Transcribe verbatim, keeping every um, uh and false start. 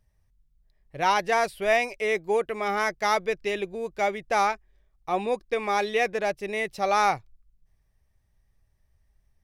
राजा स्वयं एक गोट महाकाव्य तेलुगु कविता अमुक्तमाल्यद रचने छलाह।